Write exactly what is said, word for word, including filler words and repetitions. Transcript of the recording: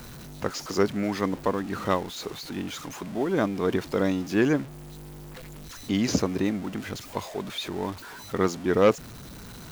так сказать, мы уже на пороге хаоса в студенческом футболе, а на дворе вторая неделя. И с Андреем будем сейчас по ходу всего разбираться.